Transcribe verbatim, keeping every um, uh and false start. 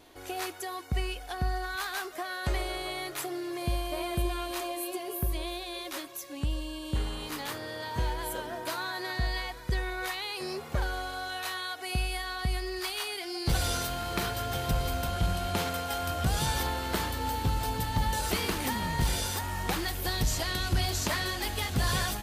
Hey, don't be alarmed, coming to me. There's no distance in between our love. So gonna let the rain pour. I'll be all you need and more. Because when the sun shines, we shine together.